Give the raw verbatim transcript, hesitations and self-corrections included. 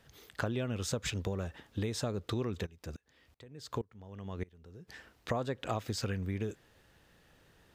கல்யாண ரிசப்ஷன் போல லேசாக தூறல் தெளித்தது. டென்னிஸ் கோர்ட் மௌனமாக இருந்தது. ப்ராஜெக்ட் ஆஃபீஸரின் வீடு